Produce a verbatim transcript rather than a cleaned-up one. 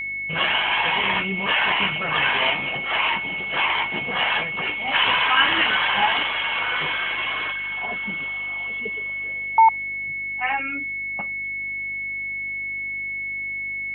Kasi mo sa barangay. Um